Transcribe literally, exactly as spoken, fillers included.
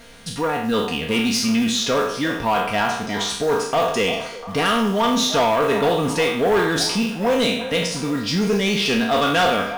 Brad Milkey of A B C News Start Here podcast with your sports update. Down one star, the Golden State Warriors keep winning thanks to the rejuvenation of another